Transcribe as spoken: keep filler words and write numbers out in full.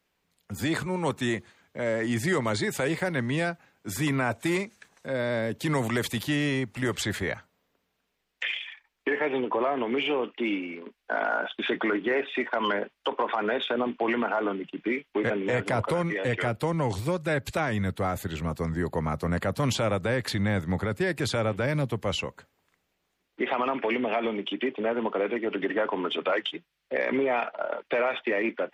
δείχνουν ότι ε, οι δύο μαζί θα είχαν μια δυνατή ε, κοινοβουλευτική πλειοψηφία. Κύριε Χατζηνικολάου, νομίζω ότι α, στις εκλογές είχαμε το προφανές έναν πολύ μεγάλο νικητή που ήταν ε, εκατόν ογδόντα επτά είναι το άθροισμα των δύο κομμάτων. εκατόν σαράντα έξι Νέα Δημοκρατία και σαράντα ένα το Πασόκ. Είχαμε έναν πολύ μεγάλο νικητή, τη Νέα Δημοκρατία και τον Κυριάκο Μητσοτάκη. Ε, μια τεράστια ήττα